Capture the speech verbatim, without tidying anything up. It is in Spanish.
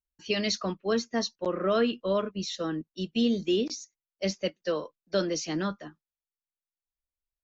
Canciones compuestas por Roy Orbison y Bill Dees, excepto donde se anota.